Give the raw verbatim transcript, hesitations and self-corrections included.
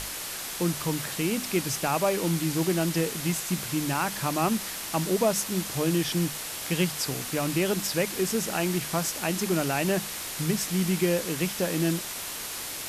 Und konkret geht es dabei um die sogenannte Disziplinarkammer am obersten polnischen Gerichtshof. Ja, und deren Zweck ist es eigentlich fast einzig und alleine, missliebige RichterInnen